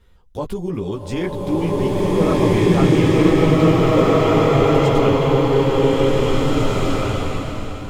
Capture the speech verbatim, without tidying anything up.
কতগুলো জেড দুই বিক্রি করা হবে তা নিয়ে কোনো মন্তব্য করেননি প্রতিষ্ঠানটি।